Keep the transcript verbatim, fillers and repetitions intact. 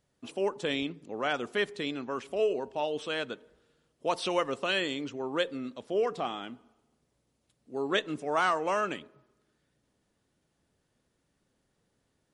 fourteen, or rather fifteen, in verse four, Paul said that whatsoever things were written aforetime were written for our learning.